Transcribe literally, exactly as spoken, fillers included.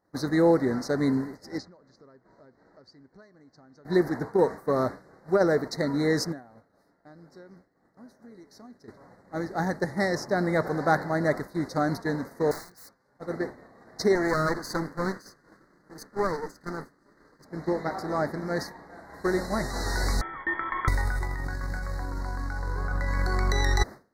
Because of the audience, I mean, it's, it's not just that I've, I've, I've seen the play many times. I've lived with the book for well over ten years now, and um, I was really excited. I, was, I had the hair standing up on the back of my neck a few times during the performance. I got a bit teary-eyed at some points. It was great. It's kind of it's been brought back to life in the most brilliant way.